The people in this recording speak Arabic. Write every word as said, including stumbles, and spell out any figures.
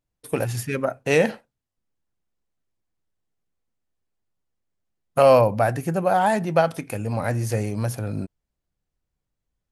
الأساسية بقى إيه؟ اه بعد كده بقى عادي بقى بتتكلموا عادي زي مثلا